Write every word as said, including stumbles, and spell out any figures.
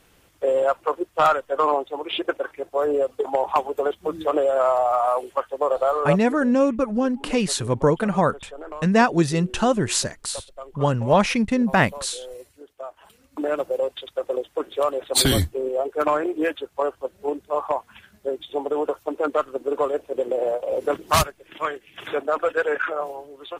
eh, approfittare, però non siamo riusciti perché poi abbiamo avuto l'espulsione a un quarto d'ora dal... I never knowed but one case of a broken heart, and that was in t'other sex, one Washington Banks. Però c'è stata l'espulsione, siamo sì. rimasti anche noi in dieci e poi a quel punto eh, ci siamo dovuti accontentare, tra virgolette, del, del fare che poi si andava a vedere un